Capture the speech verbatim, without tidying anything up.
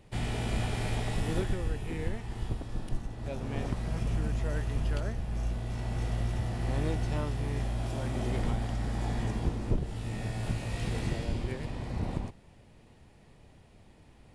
We look over here, got the manufacturer charging chart, and it tells me so I need to get my